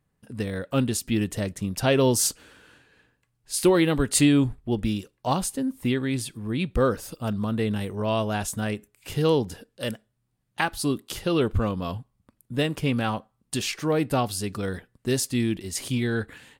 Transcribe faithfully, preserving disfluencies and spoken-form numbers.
their undisputed tag team titles. Story number two will be Austin Theory's rebirth on Monday Night Raw last night. Killed an absolute killer promo. Then came out, destroyed Dolph Ziggler. This dude is here,